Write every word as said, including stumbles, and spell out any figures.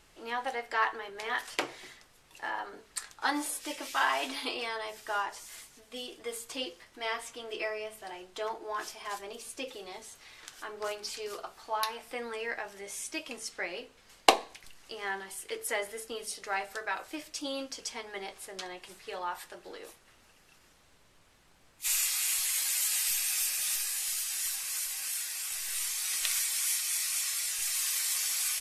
Now that I've got my mat um, unstickified and I've got the, this tape masking the areas that I don't want to have any stickiness, I'm going to apply a thin layer of this stick and spray. And it says this needs to dry for about fifteen to ten minutes, and then I can peel off the blue.